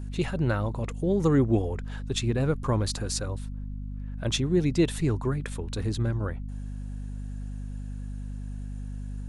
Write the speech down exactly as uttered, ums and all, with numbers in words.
She had now got all the reward that she had ever promised herself, and she really did feel grateful to his memory.